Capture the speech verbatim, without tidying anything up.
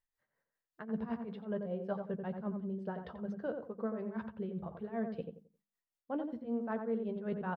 And the package holidays offered by companies like Thomas Cook were growing rapidly in popularity. One of the things I really enjoyed about